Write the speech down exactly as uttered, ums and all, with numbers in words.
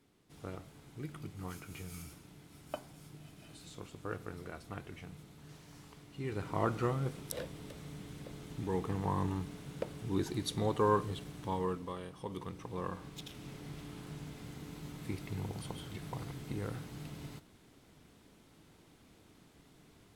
the liquid nitrogen, as a source of reference gas nitrogen. Here the hard drive, broken one, with its motor, is powered by a hobby controller, fifteen volts, also defined here.